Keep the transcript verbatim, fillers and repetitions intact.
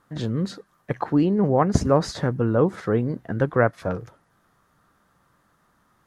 Legend: A queen once lost her beloved ring in the Grabfeld.